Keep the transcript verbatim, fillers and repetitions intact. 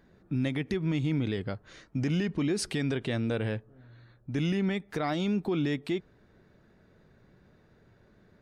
Negative में ही मिलेगा। Delhi police केंद्र के अंदर है, दिल्ली में क्राइम को लेके